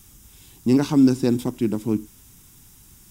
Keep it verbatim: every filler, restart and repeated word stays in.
ñi nga xam ne seen facture dafa